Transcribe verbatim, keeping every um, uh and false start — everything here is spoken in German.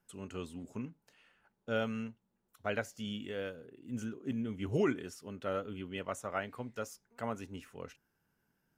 zu untersuchen. Ähm, weil das die äh, Insel innen irgendwie hohl ist und da irgendwie mehr Wasser reinkommt, das kann man sich nicht vorstellen.